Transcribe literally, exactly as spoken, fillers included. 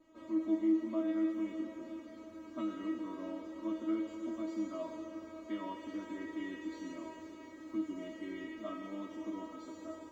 물고기 두 마리를 손에 들고 하늘을 우러러 그것들을 축복하신 다음 베어 제자들에게 드시며 군중에게 나누어 주도록 하셨다.